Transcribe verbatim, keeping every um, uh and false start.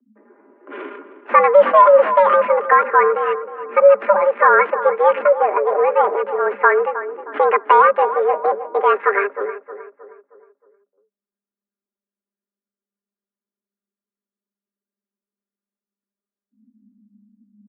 Van de visse investering van de godhånden, som naturligt for os at de virksomheder vil udvælge til vores fonde, tænker bæredygtighed ind i deres forretning.